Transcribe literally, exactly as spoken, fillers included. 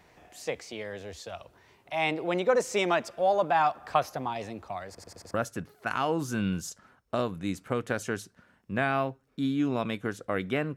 six years or so. And when you go to SEMA, it's all about customizing cars. Arrested thousands of these protesters. Now, E U lawmakers are again